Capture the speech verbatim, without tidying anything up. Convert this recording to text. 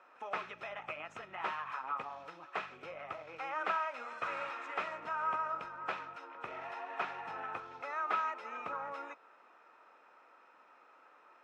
For you better answer now. Yeah. Am I original? Yeah. Am I the only?